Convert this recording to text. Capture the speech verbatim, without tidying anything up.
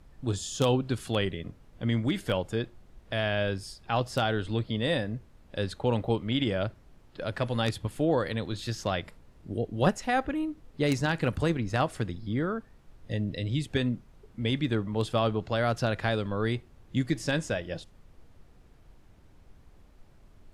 was so deflating. I mean, we felt it as outsiders looking in, as quote-unquote media, a couple nights before, and it was just like, what's happening? Yeah, he's not going to play, but he's out for the year, and and he's been maybe the most valuable player outside of Kyler Murray. You could sense that yesterday.